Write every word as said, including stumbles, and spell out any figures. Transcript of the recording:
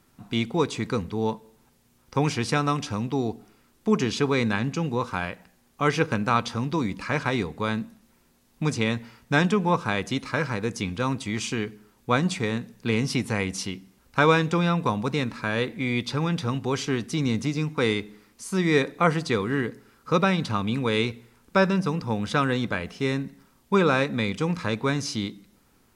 比过去更多，同时相当程度不只是为南中国海，而是很大程度与台海有关。目前南中国海及台海的紧张局势完全联系在一起。台湾中央广播电台与陈文成博士纪念基金会四月二十九日合办一场名为拜登总统上任一百天，未来美中台关系